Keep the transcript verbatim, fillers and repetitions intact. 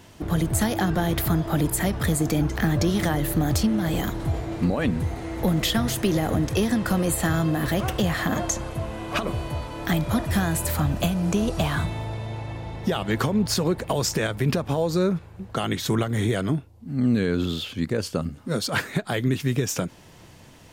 Polizeiarbeit von Polizeipräsident A D Ralf Martin Meyer. Moin. Und Schauspieler und Ehrenkommissar Marek Erhardt. Hallo. Ein Podcast vom N D R. Ja, willkommen zurück aus der Winterpause. Gar nicht so lange her, ne? Nee, es ist wie gestern. Ja, es ist eigentlich wie gestern.